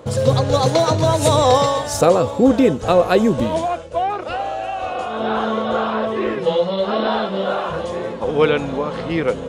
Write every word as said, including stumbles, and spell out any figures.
Allah, Allah, Allah, Allah. Salahuddin Al-Ayyubi. Awalan wa akhiran.